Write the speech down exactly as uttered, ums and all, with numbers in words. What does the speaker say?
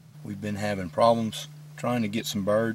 we've been having problems trying to get some birds.